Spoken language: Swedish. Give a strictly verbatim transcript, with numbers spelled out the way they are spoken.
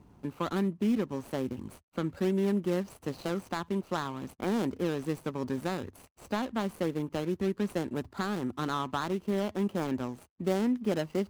For unbeatable savings, from premium gifts to show-stopping flowers and irresistible desserts, start by saving thirty-three percent with Prime on all body care and candles. Then get a fifty